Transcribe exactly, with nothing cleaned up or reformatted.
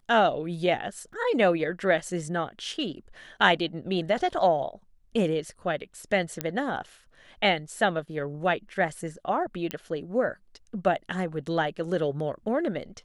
Oh, yes, I know your dress is not cheap. I didn't mean that at all. It is quite expensive enough, and some of your white dresses are beautifully worked, but I would like a little more ornament.